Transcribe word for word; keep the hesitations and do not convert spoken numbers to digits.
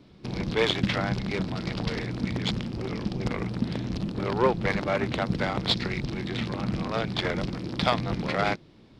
We're busy trying to give money away, and we just, we'll, we'll, we'll rope anybody come down the street. We just run and lunge at them and tongue them, try